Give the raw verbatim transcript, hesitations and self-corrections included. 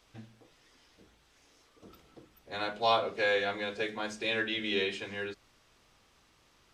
and I plot, okay, I'm going to take my standard deviation here to